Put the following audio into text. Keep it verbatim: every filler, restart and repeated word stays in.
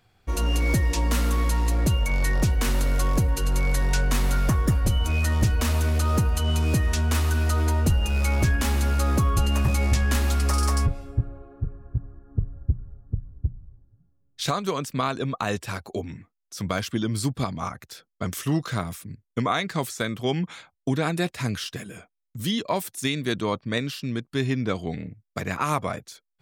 Schauen wir uns mal im Alltag um, zum Beispiel im Supermarkt, beim Flughafen, im Einkaufszentrum oder an der Tankstelle. Wie oft sehen wir dort Menschen mit Behinderungen, bei der Arbeit?